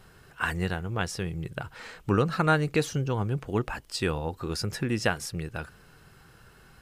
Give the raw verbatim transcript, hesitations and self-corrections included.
아니라는 말씀입니다. 물론 하나님께 순종하면 복을 받지요. 그것은 틀리지 않습니다.